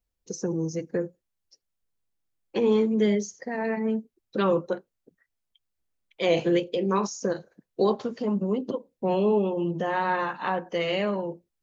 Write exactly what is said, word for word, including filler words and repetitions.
essa música. And the sky. Pronto. É, le- nossa, outro que é muito bom da Adele.